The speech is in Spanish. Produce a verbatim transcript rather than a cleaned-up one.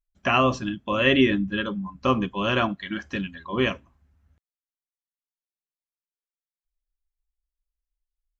en el poder y deben tener un montón de poder aunque no estén en el gobierno.